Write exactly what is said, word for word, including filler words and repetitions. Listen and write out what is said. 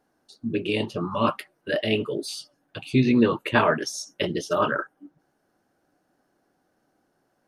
began to mock the Angles, accusing them of cowardice and dishonor.